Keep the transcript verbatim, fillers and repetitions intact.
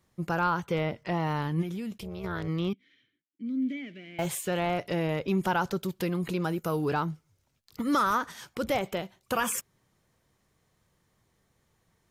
imparate eh, negli ultimi anni non deve essere eh, imparato tutto in un clima di paura, ma potete trasformare